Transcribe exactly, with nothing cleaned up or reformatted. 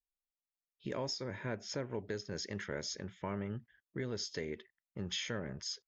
He also had several business interests in farming, real estate, insurance,